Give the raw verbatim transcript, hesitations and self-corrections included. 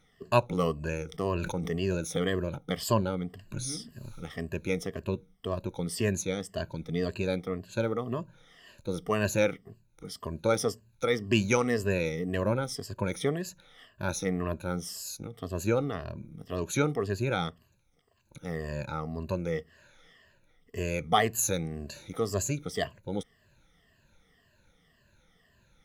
upload de todo el contenido del cerebro a la persona, pues uh-huh. la gente piensa que to- toda tu conciencia está contenido aquí dentro de tu cerebro, ¿no? Entonces pueden hacer, pues con todas esas tres billones de neuronas, esas conexiones, hacen una trans, ¿no? translación, a, a traducción, por así decir, a, eh, a un montón de eh, bytes and, y cosas así, pues ya, podemos...